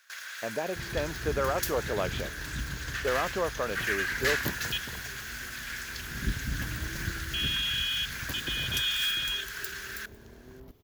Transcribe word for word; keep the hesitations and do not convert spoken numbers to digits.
And that extends to their outdoor collection. Their outdoor furniture is built